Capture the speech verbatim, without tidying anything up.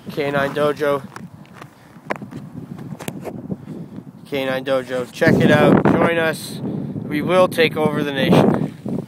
Canine Dojo. Canine Dojo. Check it out. Join us. We will take over the nation.